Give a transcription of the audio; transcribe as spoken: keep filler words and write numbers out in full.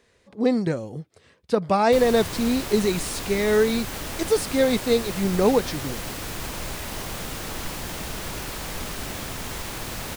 window to buy an N F T is a scary, it's a scary thing if you know what you're doing.